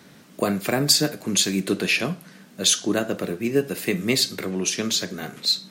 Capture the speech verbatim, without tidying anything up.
Quan França aconseguí tot això, es curà de per vida de fer més revolucions sagnants.